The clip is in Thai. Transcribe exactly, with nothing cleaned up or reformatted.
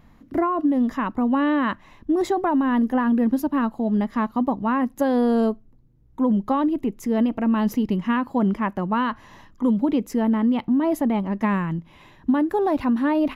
รอบนึงค่ะเพราะว่าเมื่อช่วงประมาณกลางเดือนพฤษภาคมนะคะเขาบอกว่าเจอกลุ่มก้อนที่ติดเชื้อเนี่ยประมาณ สี่ถึงห้า คนค่ะแต่ว่ากลุ่มผู้ติดเชื้อนั้นเนี่ยไม่แสดงอาการมันก็เลยทำให้